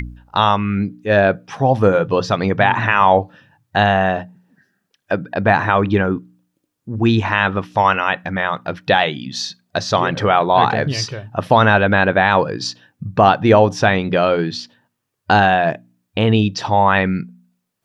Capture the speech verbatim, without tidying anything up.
um, uh, proverb or something about how uh, about how you know we have a finite amount of days assigned yeah, to our lives, okay, yeah, okay. a finite amount of hours. But the old saying goes, uh, any time